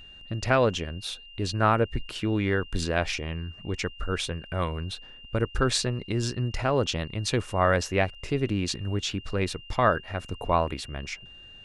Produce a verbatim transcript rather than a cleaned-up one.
Intelligence is not a peculiar possession which a person owns, but a person is intelligent insofar as the activities in which he plays a part have the qualities mentioned.